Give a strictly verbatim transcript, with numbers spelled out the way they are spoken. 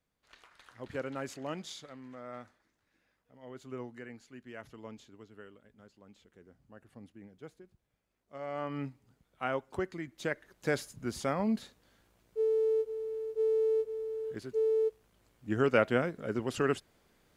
Hope you had a nice lunch. I'm, uh, I'm always a little getting sleepy after lunch. It was a very nice lunch. Okay, the microphone's being adjusted. Um, I'll quickly check, test the sound. Is it? You heard that, right? It was sort of.